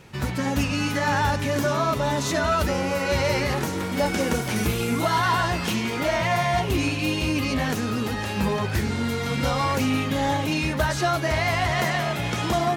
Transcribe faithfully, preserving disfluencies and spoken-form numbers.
二人だけの場所でだけど君は綺麗になる僕のいない場所で